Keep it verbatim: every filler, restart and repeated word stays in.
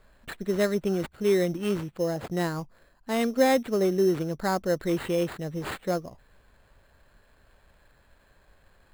because everything is clear and easy for us now, I am gradually losing a proper appreciation of his struggle.